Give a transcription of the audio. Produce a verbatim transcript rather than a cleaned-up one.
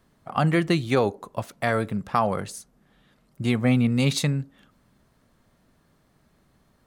under the yoke of arrogant powers. The Iranian nation